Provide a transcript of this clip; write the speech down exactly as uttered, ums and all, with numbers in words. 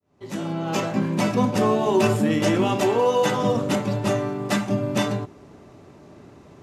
Comprou seu amor.